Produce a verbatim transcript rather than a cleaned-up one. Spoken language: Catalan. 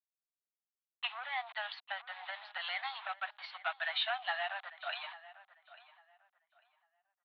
Figura entre els pretendents d'Helena i va participar per això en la guerra de Troia.